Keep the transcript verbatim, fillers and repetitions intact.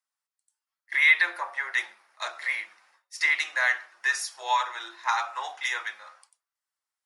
Creative computing agreed, stating that this war will have no clear winner.